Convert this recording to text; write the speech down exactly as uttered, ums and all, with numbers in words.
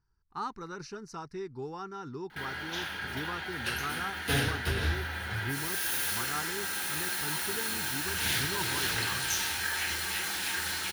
આ પ્રદર્શન સાથે ગોવાના લોકવાદ્યો જેવા કે નગારા, ઘુમટ, મડાલે અને કંચલોની જીવંત ધૂનો હોય છે.